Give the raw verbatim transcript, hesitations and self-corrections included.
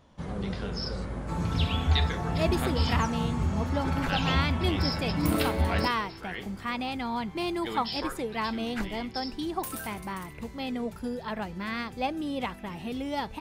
เอ บี ซี ราเมนงบลงทุนประมาณ หนึ่งจุดเจ็ดถึงสอง ล้านบาทแต่คุ้มค่าแน่นอนเมนูของ เอ บี ซี ราเมนเริ่มต้นที่หกสิบแปดบาททุกเมนูคืออร่อยมากและมีหลากหลายให้เลือกแถ